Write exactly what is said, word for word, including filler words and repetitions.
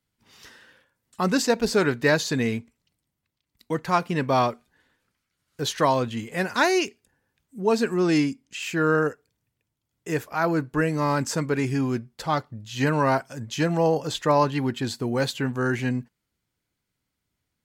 On this episode of Destiny, we're talking about astrology, and I wasn't really sure if I would bring on somebody who would talk general general astrology, which is the Western version,